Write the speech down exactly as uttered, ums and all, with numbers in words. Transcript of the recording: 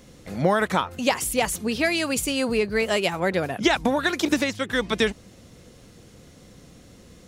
More to come. Yes, yes. We hear you. We see you. We agree. Uh, yeah, we're doing it. Yeah, but we're going to keep the Facebook group, but there's